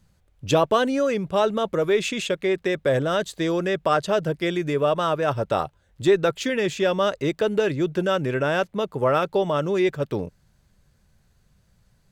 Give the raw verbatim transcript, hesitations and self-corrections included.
જાપાનીઓ ઇમ્ફાલમાં પ્રવેશી શકે તે પહેલાં જ તેઓને પાછા ધકેલી દેવામાં આવ્યા હતા, જે દક્ષિણ એશિયામાં એકંદર યુદ્ધના નિર્ણયાત્મક વળાંકોમાંનું એક હતું.